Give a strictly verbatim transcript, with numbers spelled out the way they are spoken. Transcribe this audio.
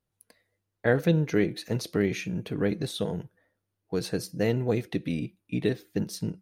Ervin Drake's inspiration to write the song was his then wife-to-be, Edith Vincent.